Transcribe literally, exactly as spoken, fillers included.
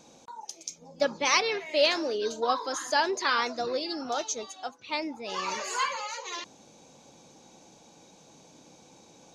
The Baden family were for some time the leading merchants of Penzance.